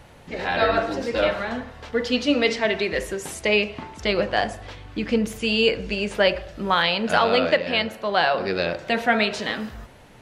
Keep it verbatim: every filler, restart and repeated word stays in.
patterns and stuff. Go up to the camera. We're teaching Mitch how to do this, so stay stay with us. You can see these like lines. I'll uh, link the yeah. pants below. Look at that. They're from H and M.